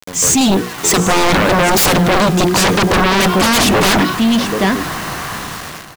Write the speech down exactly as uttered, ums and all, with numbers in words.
Sí, se puede ver como un ser político, de por una activista.